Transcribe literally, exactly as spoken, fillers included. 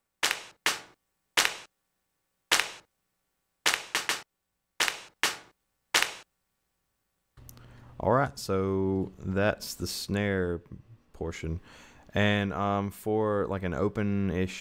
Alright, so that's the snare portion. And um, for like an open-ish